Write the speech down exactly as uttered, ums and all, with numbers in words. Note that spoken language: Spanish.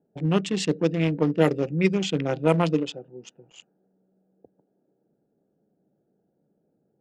Por las noches se pueden encontrar dormidos en las ramas de los arbustos.